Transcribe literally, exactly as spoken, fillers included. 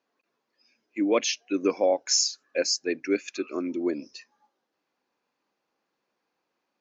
He watched the hawks as they drifted on the wind.